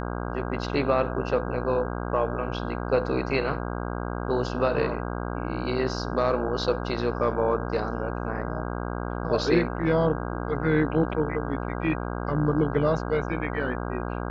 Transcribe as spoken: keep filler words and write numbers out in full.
जो पिछली बार कुछ अपने को प्रॉब्लम्स दिक्कत हुई थी ना, तो उस बार ये इस बार वो सब चीजों का बहुत ध्यान रखना है यार। हाँ, जैसे एक यार वो प्रॉब्लम हुई थी कि हम मतलब गिलास वैसे लेके आए थे